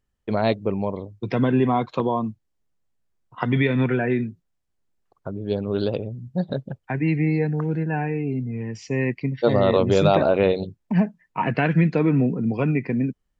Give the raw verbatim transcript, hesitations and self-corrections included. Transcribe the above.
معاك بالمرة. وتملي معاك طبعا. حبيبي يا نور العين. حبيبي يا نور الله. حبيبي يا نور العين يا ساكن يا نهار خيالي، بس أبيض على انت الأغاني. انت عارف مين؟ طيب الم- المغني كان مين؟